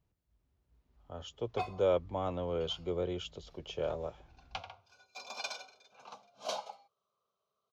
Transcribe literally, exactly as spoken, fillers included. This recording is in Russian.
А что тогда обманываешь, говоришь, что скучала?